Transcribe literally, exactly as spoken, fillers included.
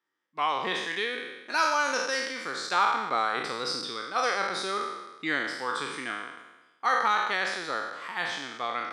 Ball of History, dude. And I wanted to thank you for stopping by to listen to another episode here in Sports History Now. Our podcasters are passionate about